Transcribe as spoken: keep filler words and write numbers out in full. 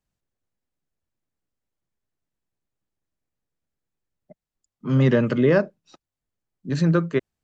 Mira, en realidad yo siento que